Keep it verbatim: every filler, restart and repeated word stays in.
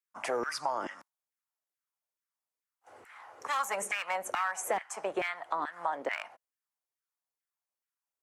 Hunter's Mind. Closing statements are set to begin on Monday.